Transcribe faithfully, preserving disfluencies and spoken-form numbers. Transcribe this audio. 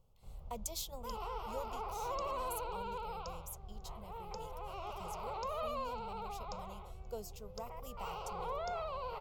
Additionally, you'll be keeping us on the airwaves each and every week because your premium membership money goes directly back to me.